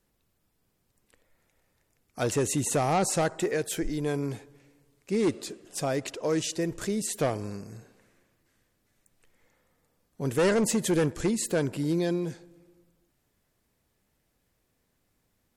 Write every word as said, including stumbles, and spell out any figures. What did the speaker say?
Als er sie sah, sagte er zu ihnen: Geht, zeigt euch den Priestern. Und während sie zu den Priestern gingen,